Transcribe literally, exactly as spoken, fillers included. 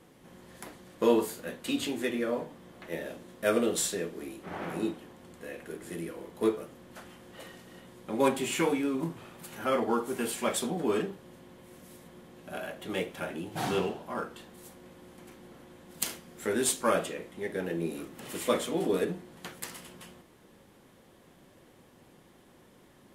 both a teaching video and evidence that we need that good video equipment. I'm going to show you how to work with this flexible wood uh, to make tiny little art. For this project, you're going to need the flexible wood,